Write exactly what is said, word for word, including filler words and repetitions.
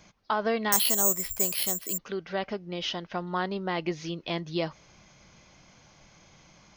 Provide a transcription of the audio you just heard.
Other national distinctions include recognition from Money Magazine and Yahoo!